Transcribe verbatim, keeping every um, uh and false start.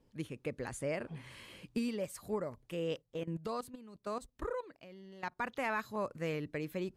Dije, qué placer. Y les juro que en dos minutos, ¡prum!, en la parte de abajo del periférico